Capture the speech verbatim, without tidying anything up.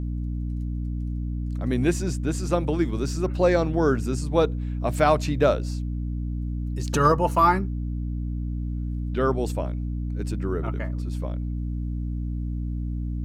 I mean, this is this is unbelievable. This is a play on words. This is what a Fauci does. Is durable fine? Durable's fine. It's a derivative. Okay. It's just fine.